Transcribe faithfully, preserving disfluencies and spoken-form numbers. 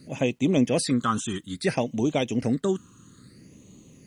係點亮咗聖誕樹，而之後每屆總統都